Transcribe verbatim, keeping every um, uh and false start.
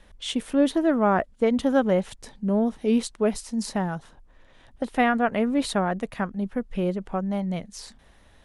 She flew to the right, then to the left, north, east, west, and south, but found on every side the company prepared upon their nets.